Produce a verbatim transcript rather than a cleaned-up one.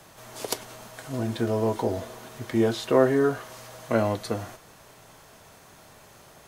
Go into the local U P S store here. Well, it's a